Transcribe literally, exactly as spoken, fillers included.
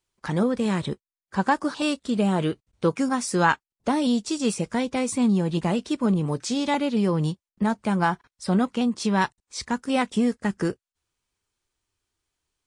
可能である。化学兵器である毒ガスは第一次世界大戦より大規模に用いられるようになったが、その検知は視覚や嗅覚、